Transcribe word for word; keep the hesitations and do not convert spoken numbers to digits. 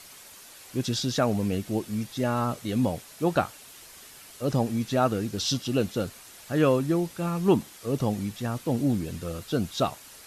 尤其是像我们美国瑜伽联盟 Yoga 儿童瑜伽的一个师资认证，还有 Yoga Room 儿童瑜伽动物园的证照，